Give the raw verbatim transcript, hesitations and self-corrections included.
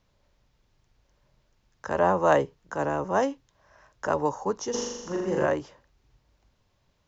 каравай каравай кого хочешь выбирай